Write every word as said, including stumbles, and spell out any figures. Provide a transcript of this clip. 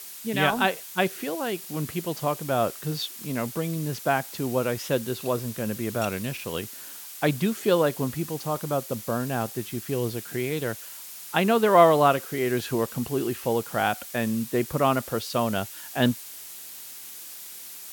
you Yeah, know? I I feel like when people talk about, because you know, bringing this back to what I said this wasn't gonna be about initially, I do feel like when people talk about the burnout that you feel as a creator, I know there are a lot of creators who are completely full of crap and they put on a persona, and